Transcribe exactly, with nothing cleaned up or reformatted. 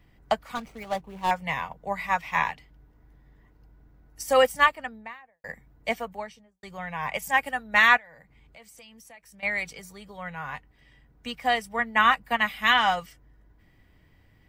a country like we have now or have had. So it's not going to matter if abortion is legal or not. It's not going to matter if same-sex marriage is legal or not, because we're not going to have